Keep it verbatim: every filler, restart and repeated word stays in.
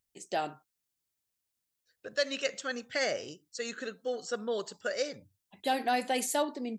It's done. But then you get twenty p, so you could have bought some more to put in. I don't know if they sold them in